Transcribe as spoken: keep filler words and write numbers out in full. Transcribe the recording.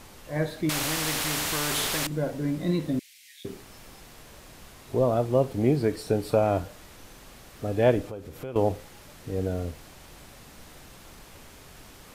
asking Henrik you first think about doing anything with music? Well, I've loved music since uh, my daddy played the fiddle, and uh,